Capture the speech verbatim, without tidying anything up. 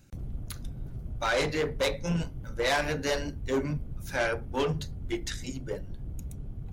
Beide Becken werden im Verbund betrieben.